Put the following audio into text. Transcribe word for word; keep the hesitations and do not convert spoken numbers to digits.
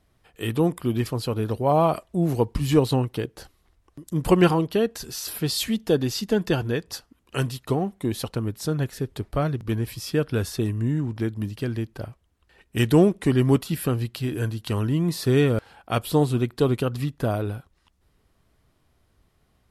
Et donc le défenseur des droits ouvre plusieurs enquêtes. Une première enquête fait suite à des sites internet indiquant que certains médecins n'acceptent pas les bénéficiaires de la C M U ou de l'aide médicale d'État. Et donc les motifs indiqués, indiqués en ligne, c'est euh, absence de lecteur de carte vitale,